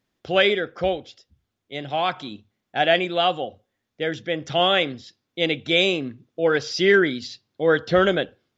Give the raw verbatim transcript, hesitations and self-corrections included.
played or coached in hockey at any level, there's been times in a game or a series or a tournament